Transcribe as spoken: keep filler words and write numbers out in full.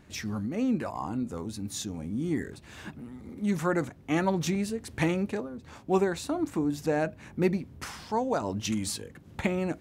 She remained on those ensuing years. You've heard of analgesics, painkillers? Well, there are some foods that may be proalgesic, pain